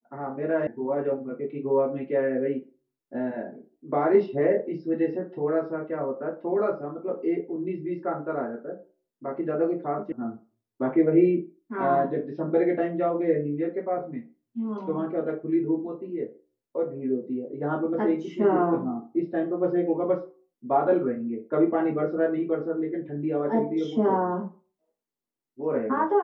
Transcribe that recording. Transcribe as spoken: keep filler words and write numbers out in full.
हाँ, मेरा है गोवा जाऊँगा क्योंकि गोवा में क्या है भाई, अ, बारिश है इस वजह से थोड़ा-सा क्या होता है, थोड़ा-सा मतलब ए उन्नीस बीस का अंतर आ जाता है। बाकी ज़्यादा कोई ख़ास हाँ, बाकी वही अ, हाँ जब दिसंबर के टाइम जाओगे न्यू ईयर के पास में, तो हाँ वहाँ क्या होता है, खुली धूप होती है और भीड़ होती है। यहाँ पे बस एक ही अच्छा चीज़ हाँ, इस टाइम पे बस एक होगा, बस बादल रहेंगे, कभी पानी बरस रहा है, नहीं बरस रहा, लेकिन ठंडी हवा चल रही है, वो अच्छा। चल रही है, वो रहेगा। हाँ तो